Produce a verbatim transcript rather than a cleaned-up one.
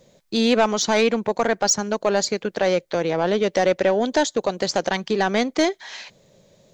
y vamos a ir un poco repasando cuál ha sido tu trayectoria, ¿vale? Yo te haré preguntas, tú contesta tranquilamente